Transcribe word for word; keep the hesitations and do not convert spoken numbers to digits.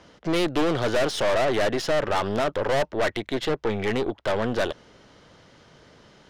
मे दोन हजार सोळा ह्या दिसा रामनाथ रोप वाटिकेचे पैंगीणी उक्तावण जालें.